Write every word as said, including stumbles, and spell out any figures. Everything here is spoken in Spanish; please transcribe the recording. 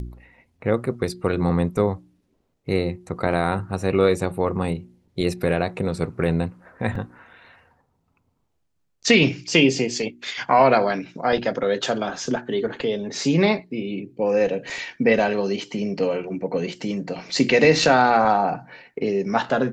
Creo que pues por el momento eh, tocará hacerlo de esa forma y, y esperar a que nos sorprendan. Sí, sí, sí, sí. Ahora, bueno, hay que aprovechar las, las películas que hay en el cine y poder ver algo distinto, algo un poco distinto. Si querés ya eh, más tarde